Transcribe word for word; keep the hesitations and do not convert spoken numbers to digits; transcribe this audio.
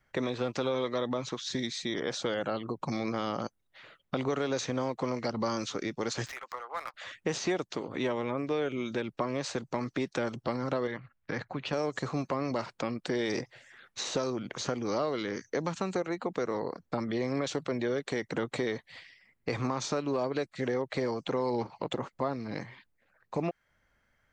Que mencionaste lo de los garbanzos, sí, sí, eso era algo como una, algo relacionado con los garbanzos y por ese estilo, pero bueno, es cierto, y hablando del, del pan es el pan pita, el pan árabe, he escuchado que es un pan bastante sadu- saludable, es bastante rico, pero también me sorprendió de que creo que es más saludable, creo que otros otros panes.